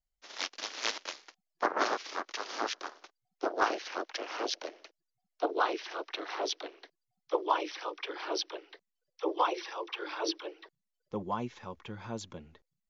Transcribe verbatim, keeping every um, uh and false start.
The wife helped her husband. The wife helped her husband. The wife helped her husband. The wife helped her husband. The wife helped her husband.